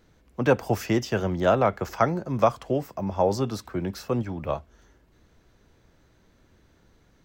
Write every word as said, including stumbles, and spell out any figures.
Und der Prophet Jeremia lag gefangen im Wachthof am Hause des Königs von Juda.